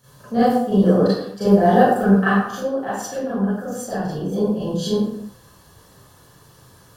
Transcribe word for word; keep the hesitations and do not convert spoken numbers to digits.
The field developed from actual astronomical studies in ancient